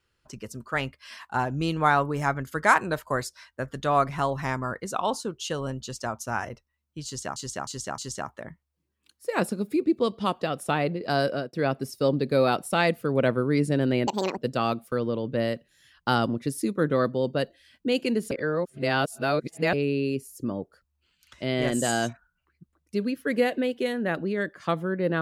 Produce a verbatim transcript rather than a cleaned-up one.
to get some crank. Uh, meanwhile, we haven't forgotten, of course, that the dog Hellhammer is also chilling just outside. He's just out, just out, just out, just out there. So yeah, so a few people have popped outside uh, uh, throughout this film to go outside for whatever reason, and they end up hanging out with the dog for a little bit, um, which is super adorable. But making this arrow a smoke, and yes. uh, did we forget, Macon, that we are covered in